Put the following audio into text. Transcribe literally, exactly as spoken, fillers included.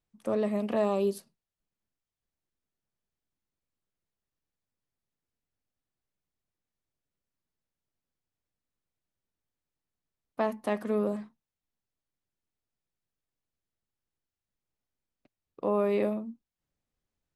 Todo les enredadizo. Pasta cruda. Obvio.